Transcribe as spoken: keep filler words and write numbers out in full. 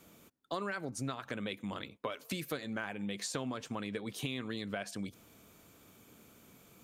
Unraveled's not going to make money, but FIFA and Madden make so much money that we can reinvest and we